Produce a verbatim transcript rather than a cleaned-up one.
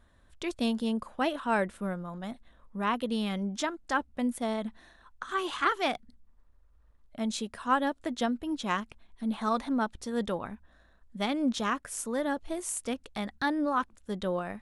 After thinking quite hard for a moment, Raggedy Ann jumped up and said, "I have it!" And she caught up the jumping Jack and held him up to the door. Then Jack slid up his stick and unlocked the door.